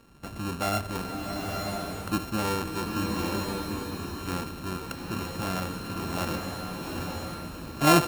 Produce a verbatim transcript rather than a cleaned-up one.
in the back of this road that we to the side to the right. Also,